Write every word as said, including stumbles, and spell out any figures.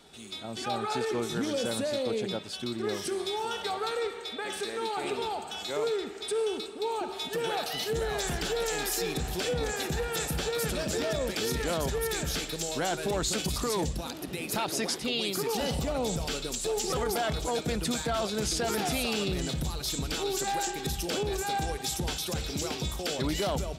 Out in San Francisco, if you're in San Francisco, check out the studio. Three, two, one, y'all ready? Make some noise, come on. Three, two, one, yeah, yeah, yeah, yeah, yeah. Here we go. Rad four Super Crew, top sixteen. Let's go. Silverback Open two thousand seventeen. Here we go.